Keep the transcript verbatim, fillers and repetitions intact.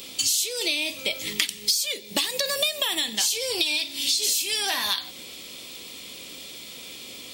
シューねって。あ、シューバンドのメンバーなんだ。シューね。シューは